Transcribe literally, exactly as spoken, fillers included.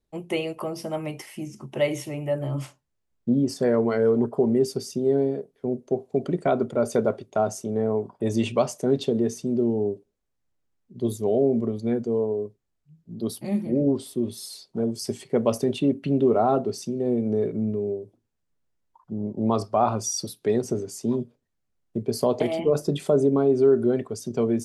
não tenho condicionamento físico para isso ainda não. Isso é, uma, é no começo assim é, é um pouco complicado para se adaptar assim, né? Exige bastante ali assim do, dos ombros, né? Do, dos Uhum. pulsos, né? Você fica bastante pendurado assim, né? né, No, em umas barras suspensas assim. Tem pessoal até que É, gosta de fazer mais orgânico assim, talvez